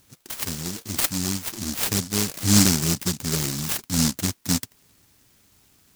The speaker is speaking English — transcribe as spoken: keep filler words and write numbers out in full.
Cell is used in several underwater drones in different